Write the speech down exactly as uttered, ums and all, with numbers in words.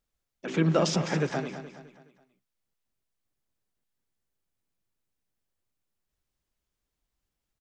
الفيلم ده اصلا في حته تانية.